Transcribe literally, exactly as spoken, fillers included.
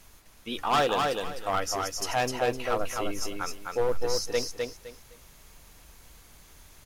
The island, island comprises ten localities and four distinct